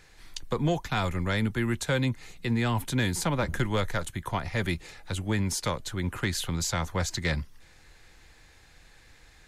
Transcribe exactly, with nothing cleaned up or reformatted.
But more cloud and rain will be returning in the afternoon. Some of that could work out to be quite heavy as winds start to increase from the southwest again.